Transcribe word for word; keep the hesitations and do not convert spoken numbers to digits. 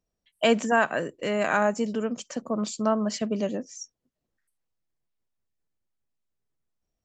Ecza, e, acil durum kiti konusunda anlaşabiliriz.